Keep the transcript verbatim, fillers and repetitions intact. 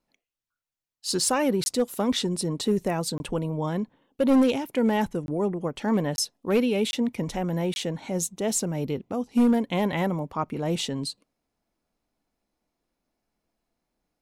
Society still functions in two thousand twenty-one, but in the aftermath of World War Terminus, radiation contamination has decimated both human and animal populations.